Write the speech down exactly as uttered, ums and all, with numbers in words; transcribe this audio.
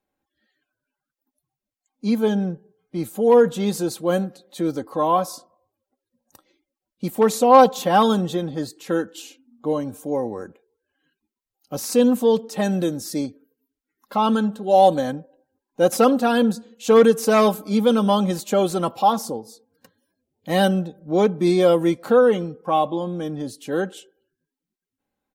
Even before Jesus went to the cross, he foresaw a challenge in his church going forward. A sinful tendency, common to all men, that sometimes showed itself even among his chosen apostles, and would be a recurring problem in his church.